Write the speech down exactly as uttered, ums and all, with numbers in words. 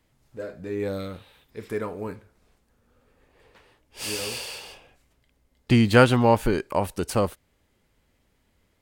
that they uh, if they don't win. You know? Do you judge them off it off the tough?